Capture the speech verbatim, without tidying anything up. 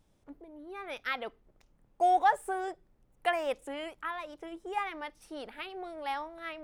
มันเป็นเหี้ยอะไรอ่ะเดี๋ยวกูก็ซื้อเกรดซื้ออะไรซื้อเหี้ยอะไรมาฉีดให้มึงแล้วไง